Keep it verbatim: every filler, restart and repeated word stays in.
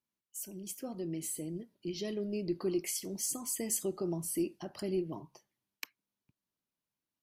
Son histoire de mécène est jalonnée de collections sans cesse recommencées après les ventes.